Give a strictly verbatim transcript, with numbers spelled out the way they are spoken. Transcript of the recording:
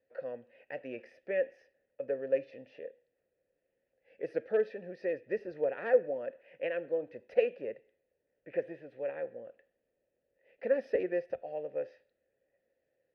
come at the expense of the relationship. It's the person who says, this is what I want, and I'm going to take it because this is what I want. Can I say this to all of us?